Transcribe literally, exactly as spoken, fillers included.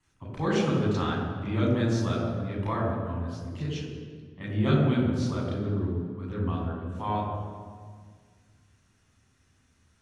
A portion of the time, the young men slept in the apartment known as the kitchen, and the young women slept in the room with their mother and father.